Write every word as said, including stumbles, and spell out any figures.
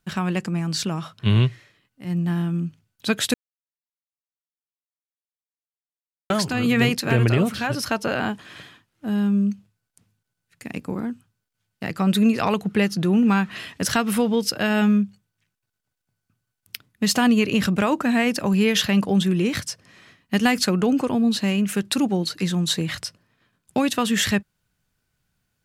Daar gaan we lekker mee aan de slag. Mm-hmm. En um, zal ik een stuk... Oh, je weet waar het benieuwd. over gaat. Het gaat... Uh, um, even kijken hoor. Ja, ik kan natuurlijk niet alle coupletten doen, maar het gaat bijvoorbeeld... Um, we staan hier in gebrokenheid, o Heer, schenk ons uw licht. Het lijkt zo donker om ons heen, vertroebeld is ons zicht. Ooit was uw schep...